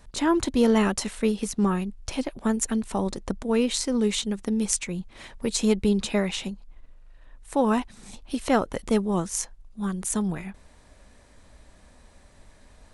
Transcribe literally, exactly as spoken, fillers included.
Charmed to be allowed to free his mind, Ted at once unfolded the boyish solution of the mystery which he had been cherishing, for he felt that there was one somewhere.